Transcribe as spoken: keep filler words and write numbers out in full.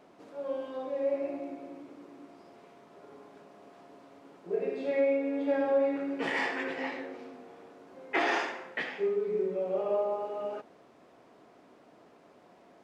Would it change how we feel who you are?